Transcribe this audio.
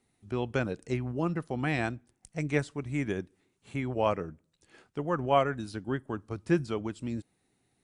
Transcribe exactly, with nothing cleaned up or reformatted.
Bill Bennett, a wonderful man, and guess what he did? He watered. The word watered is the Greek word potizo, which means